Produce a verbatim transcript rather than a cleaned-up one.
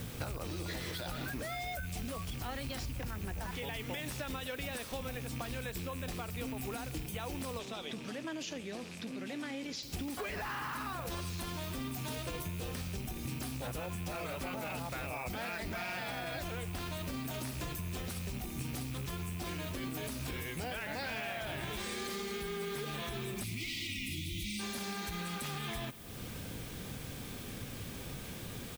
O sea, no. Ahora ya sí que me has matado. Que la inmensa mayoría de jóvenes españoles son del Partido Popular y aún no lo saben. Tu problema no soy yo, tu problema eres tú. ¡Cuidado!